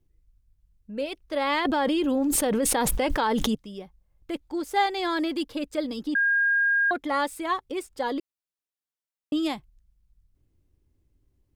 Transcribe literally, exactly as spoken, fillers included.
में त्रै बारी रूम सर्विस आस्तै काल कीती ऐ, ते कुसै ने औने दी खेचल नेईं कीती। होटलै आसेआ इस चाल्ली दा सर्विस नेईं ऐ।